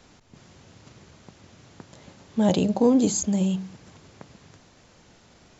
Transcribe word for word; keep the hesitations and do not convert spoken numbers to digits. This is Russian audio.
мари гу дисней